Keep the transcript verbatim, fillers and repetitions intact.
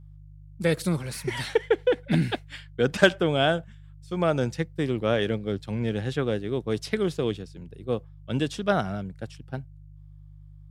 네, 그 정도 걸렸습니다. 몇 달 동안 수많은 책들과 이런 걸 정리를 하셔가지고 거의 책을 써오셨습니다. 이거 언제 출판 안 합니까? 출판?